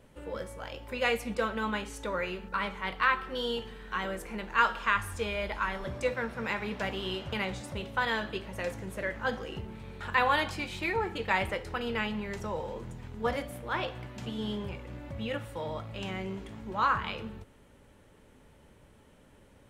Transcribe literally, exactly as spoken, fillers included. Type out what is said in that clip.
was like. For you guys who don't know my story, I've had acne, I was kind of outcasted, I looked different from everybody, and I was just made fun of because I was considered ugly. I wanted to share with you guys at twenty-nine years old what it's like being beautiful and why.